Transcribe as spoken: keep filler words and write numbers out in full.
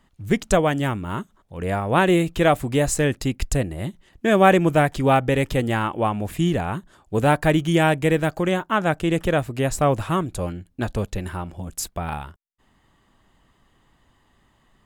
Victor Wanyama, ũrĩa warĩ kĩrabu gĩa Celtic tene, niwe warĩ mũthaki wa mbere Kenya wa mũbira gũthaka ligi ya Ngeretha kũrĩa athakĩire kĩrabu gĩa Southampton na Tottenham Hotspur.